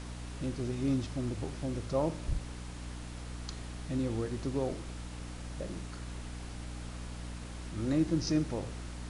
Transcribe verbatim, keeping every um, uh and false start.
into the hinge from the from the top, and you're ready to go. Neat and simple.